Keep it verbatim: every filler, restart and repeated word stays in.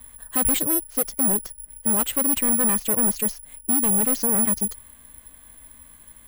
How patiently sit and wait, and watch for the return of her master or mistress, be they never so long absent.